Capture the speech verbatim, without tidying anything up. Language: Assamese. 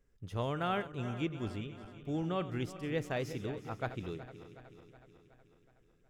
ঝৰ্ণাৰ ইংগিত বুজি পূৰ্ণ দৃষ্টিৰে চাইছিলোঁ আকাশীলৈ।